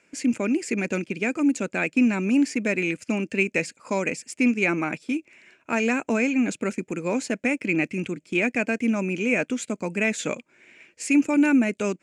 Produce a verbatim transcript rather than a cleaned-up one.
συμφωνήσει με τον Κυριάκο Μητσοτάκη να μην συμπεριληφθούν τρίτες χώρες στην διαμάχη, αλλά ο Έλληνας Πρωθυπουργός επέκρινε την Τουρκία κατά την ομιλία του στο Κογκρέσο. Σύμφωνα με το